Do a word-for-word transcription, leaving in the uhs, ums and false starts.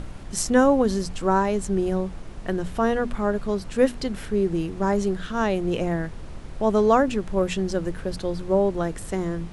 The snow was as dry as meal, and the finer particles drifted freely, rising high in the air, while the larger portions of the crystals rolled like sand.